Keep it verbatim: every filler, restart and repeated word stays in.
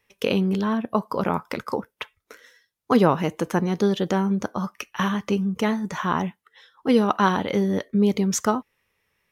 änglar och orakelkort. Och jag heter Tanja Dyredand och är din guide här. Och jag är i mediumskap,